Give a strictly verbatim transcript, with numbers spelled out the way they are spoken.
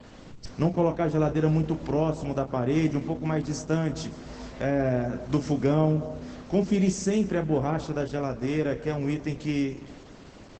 Não colocar a geladeira muito próximo da parede, um pouco mais distante é, do fogão. Conferir sempre a borracha da geladeira, que é um item que